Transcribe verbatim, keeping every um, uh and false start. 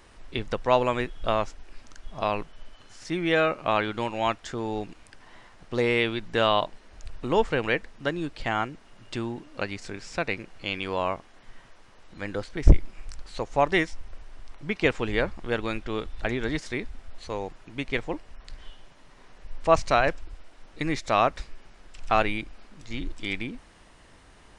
If the problem is uh, uh, severe, or you don't want to play with the low frame rate, then you can do registry setting in your Windows P C. So for this, be careful here. We are going to edit registry, so be careful. First type in start R E G E D